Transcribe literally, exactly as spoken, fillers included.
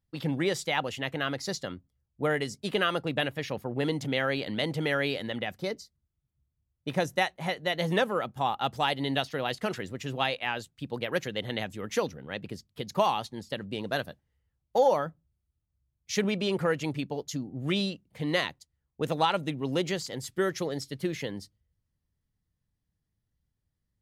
we can reestablish an economic system where it is economically beneficial for women to marry and men to marry and them to have kids. Because that ha- that has never ap- applied in industrialized countries, which is why as people get richer, they tend to have fewer children, right? Because kids cost instead of being a benefit. Or should we be encouraging people to reconnect with a lot of the religious and spiritual institutions